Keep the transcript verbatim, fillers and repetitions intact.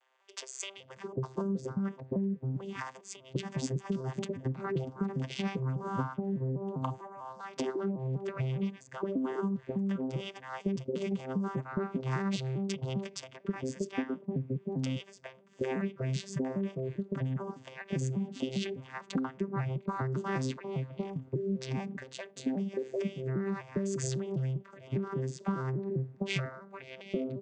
You just see me without clothes on. We haven't seen each other since I left you in the parking lot of the Shangri-La. Overall, I tell him the reunion is going well, though Dave and I had to kick in a lot of our own cash to keep the ticket prices down. Dave has been very gracious about it, but in all fairness, he shouldn't have to underwrite our class reunion. Ted, could you do me a favor? I ask sweetly, putting him on the spot. Sure, what do you need?